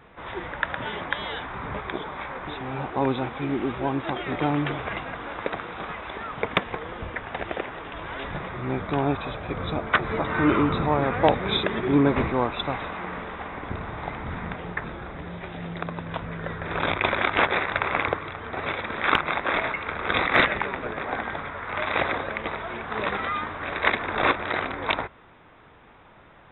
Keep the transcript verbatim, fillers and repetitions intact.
So I was happy with one fucking gun. And the guy just picked up the fucking entire box of the Mega Drive stuff.